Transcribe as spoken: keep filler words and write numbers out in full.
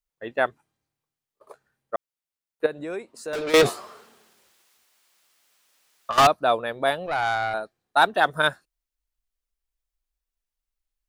bảy trăm. Rồi, trên dưới Celis ở ốp đầu này em bán là tám trăm ha.